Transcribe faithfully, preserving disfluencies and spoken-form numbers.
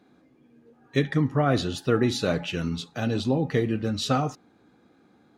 It comprises thirty sections and is located in South